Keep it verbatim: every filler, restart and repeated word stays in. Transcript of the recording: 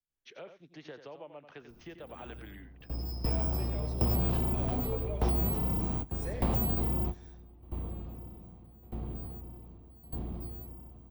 öffentlich als Saubermann präsentiert, aber alle belügt. Ja, sich aus selbst.